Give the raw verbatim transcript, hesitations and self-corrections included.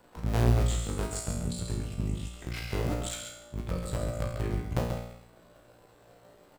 Das letzten ist nicht gestört, und dazu einfach den